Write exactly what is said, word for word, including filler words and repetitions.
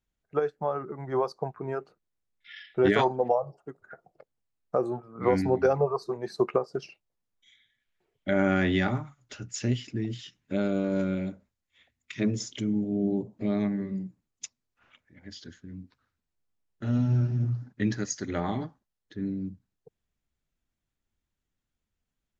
vielleicht mal irgendwie was komponiert. Vielleicht Ja. auch ein normales Stück. Also was Ähm, Moderneres und nicht so klassisch. äh, ja, tatsächlich. Äh, kennst du, ähm, wie heißt der Film? Äh, Interstellar, den,